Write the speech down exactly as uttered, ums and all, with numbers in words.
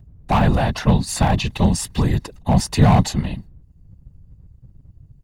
Bilateral sagittal split osteotomy.